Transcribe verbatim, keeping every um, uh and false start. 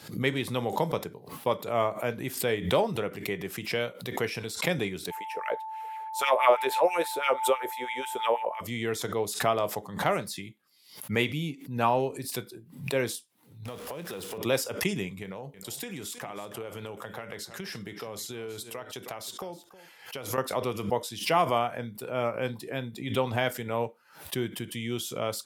maybe it's no more compatible. But uh, and if they don't replicate the feature, the question is, can they use the feature, right? So uh, there's always, um, so if you used to know a few years ago Scala for concurrency, maybe now it's that there is not pointless, but less appealing, you know, to still use Scala to have, you know, concurrent execution, because uh, structured task code just works out of the box is Java, and uh, and and you don't have, you know, to to to use uh,